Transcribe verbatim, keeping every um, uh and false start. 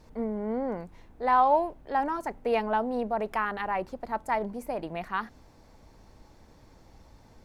อืมแล้วแล้วนอกจากเตียงแล้วมีบริการอะไรที่ประทับใจเป็นพิเศษอีกไหมคะ